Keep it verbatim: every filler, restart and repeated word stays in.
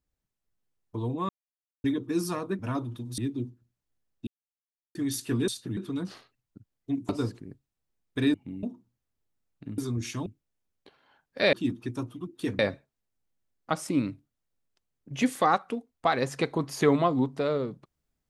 Rolou uma briga pesada, quebrado, tudo cedo. Tem um esqueleto destruído, né? Um cada Esque- presa Uhum, uhum. no chão. É, Aqui, porque tá tudo quebrado. é. Assim, de fato, parece que aconteceu uma luta